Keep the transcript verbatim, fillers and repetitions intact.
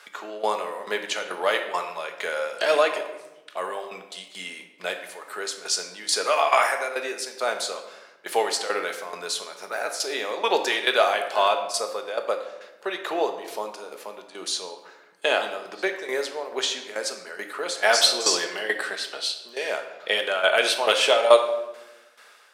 a cool one, or, or maybe try to write one like uh, I like it. Our own geeky Night Before Christmas, and you said, "Oh, I had that idea at the same time." So before we started, I found this one. I thought that's you know a little dated, iPod and stuff like that, but pretty cool. It'd be fun to fun to do. So yeah, you know, the big thing is we want to wish you guys a Merry Christmas. Absolutely, a Merry Christmas. Yeah, and uh, I just want to shout out